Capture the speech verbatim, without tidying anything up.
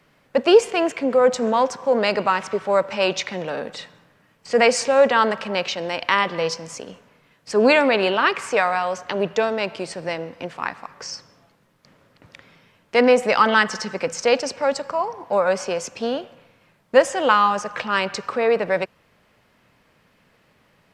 But these things can grow to multiple megabytes before a page can load. So they slow down the connection, they add latency. So we don't really like C R Ls, and we don't make use of them in Firefox. Then there's the Online Certificate Status Protocol, or O C S P. This allows a client to query the verification